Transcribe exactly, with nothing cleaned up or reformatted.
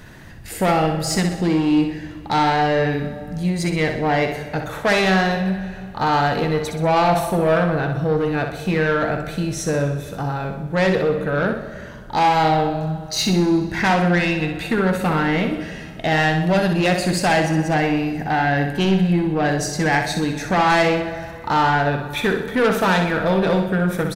from simply uh, using it like a crayon uh, in its raw form, and I'm holding up here a piece of uh, red ochre, um, to powdering and purifying. And one of the exercises I uh, gave you was to actually try uh, pur- purifying your own ochre from